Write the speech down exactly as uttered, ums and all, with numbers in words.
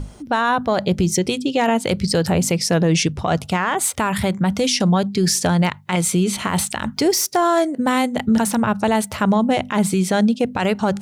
و با اپیزودی دیگر از اپیزودهای سکسولوژی پادکست در خدمت شما دوستان عزیز هستم. دوستان، من می‌خواستم اول از تمام عزیزانی که برای پادکست